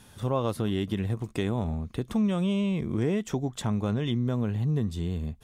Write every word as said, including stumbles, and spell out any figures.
돌아가서 얘기를 해볼게요. 대통령이 왜 조국 장관을 임명을 했는지